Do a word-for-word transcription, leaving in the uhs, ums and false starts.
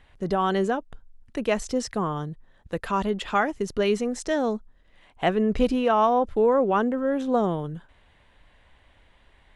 The dawn is up, the guest is gone, the cottage hearth is blazing still. Heaven pity all poor wanderers lone.